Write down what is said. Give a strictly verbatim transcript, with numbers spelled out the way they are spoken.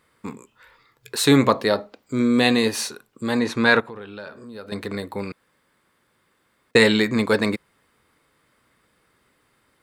sympatiat menis, menis Merkurille jotenkin niin kuin, teille, niin kuin etenkin